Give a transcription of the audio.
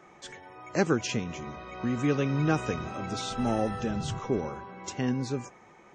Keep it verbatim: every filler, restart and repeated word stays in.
ever-changing, revealing nothing of the small, dense core, tens of